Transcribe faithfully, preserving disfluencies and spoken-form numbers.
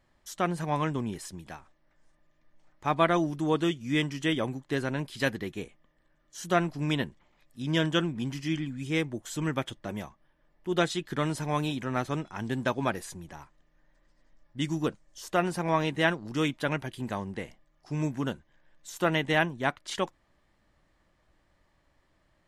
수단 상황을 논의했습니다. 바바라 우드워드 유엔 주재 영국 대사는 기자들에게 수단 국민은 이 년 전 민주주의를 위해 목숨을 바쳤다며 또다시 그런 상황이 일어나선 안 된다고 말했습니다. 미국은 수단 상황에 대한 우려 입장을 밝힌 가운데 국무부는 수단에 대한 약 칠억